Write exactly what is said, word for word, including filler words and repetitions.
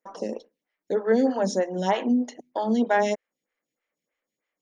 The room was enlightened only by